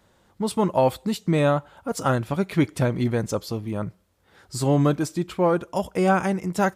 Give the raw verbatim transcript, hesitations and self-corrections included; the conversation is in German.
muss man oft nicht mehr als einfache Quicktime-Events absolvieren. Somit ist Detroit auch eher ein interaktiver